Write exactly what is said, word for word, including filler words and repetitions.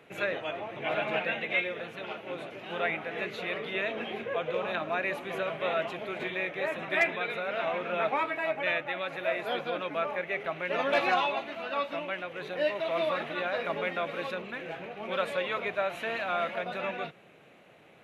हमारा जो technical evidence है वो पूरा इंटेलिजेंस शेयर किया है और दोनों हमारे एसपी साहब चित्तूर जिले के संदीप कुमार सर और अपने देवास जिला एसपी दोनों बात करके कंबाइंड ऑपरेशन कंबाइंड ऑपरेशन को कॉल फॉर किया है। कंबाइंड ऑपरेशन में पूरा सहयोगिता से कंजरों को